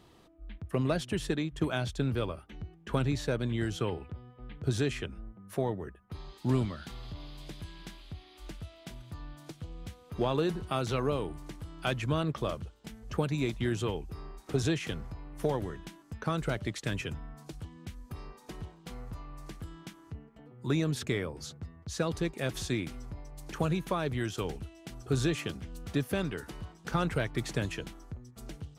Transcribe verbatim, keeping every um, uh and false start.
From Leicester City to Aston Villa, twenty-seven years old. Position, forward. Rumour. Walid Azaro, Ajman Club, twenty-eight years old. Position, forward. Contract extension. Liam Scales, Celtic F C, twenty-five years old. Position, defender. Contract extension.